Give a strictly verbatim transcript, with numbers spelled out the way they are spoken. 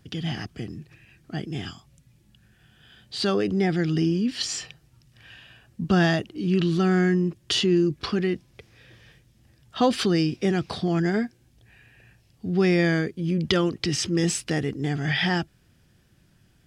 It could happen right now. So it never leaves, but you learn to put it, hopefully, in a corner where you don't dismiss that it never happened.